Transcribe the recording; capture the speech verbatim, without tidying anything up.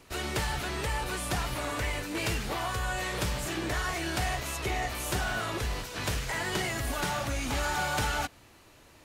But never, never stop for anyone. Tonight let's get some and live while we're young.